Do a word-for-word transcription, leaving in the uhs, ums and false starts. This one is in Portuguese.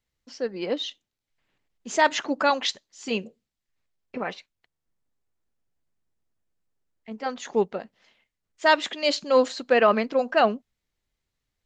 Sabias? E sabes que o cão que está. Sim, eu acho. Então, desculpa. Sabes que neste novo Super-Homem entrou um cão?